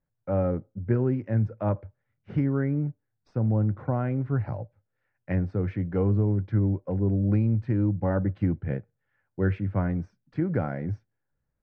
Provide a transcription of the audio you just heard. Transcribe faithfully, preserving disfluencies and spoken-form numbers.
uh, Billy ends up hearing someone crying for help. And so she goes over to a little lean-to barbecue pit where she finds two guys